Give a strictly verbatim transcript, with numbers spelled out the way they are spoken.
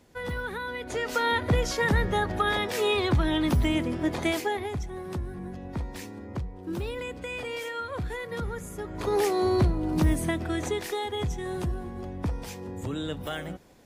full बन